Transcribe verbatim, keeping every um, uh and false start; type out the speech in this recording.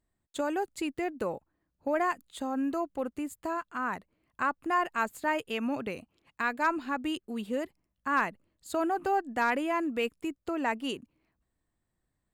ᱪᱚᱞᱚᱛ ᱪᱤᱛᱟᱹᱨ ᱫᱚ ᱦᱚᱲᱟᱜ ᱪᱷᱚᱱᱫᱚ ᱯᱨᱚᱛᱤᱥᱴᱷᱟ ᱟᱨ ᱟᱯᱱᱟᱨ ᱟᱥᱨᱟᱭ ᱮᱢᱚᱜ ᱨᱮ ᱟᱜᱟᱢ ᱦᱟᱹᱵᱤᱡ ᱩᱭᱦᱟᱹᱨ ᱟᱨ ᱥᱚᱱᱚᱫᱚᱨ ᱫᱟᱲᱮᱭᱟᱱ ᱵᱮᱠᱛᱤᱛᱛᱚ ᱞᱟᱹᱜᱤᱫ